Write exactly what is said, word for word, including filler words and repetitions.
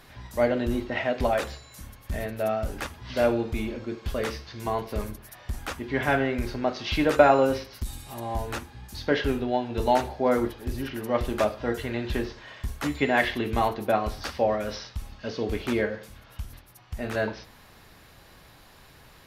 right underneath the headlights, and uh, that will be a good place to mount them. If you're having some Matsushita ballast, um, especially the one with the long core, which is usually roughly about thirteen inches, you can actually mount the ballast as far as, as over here. And then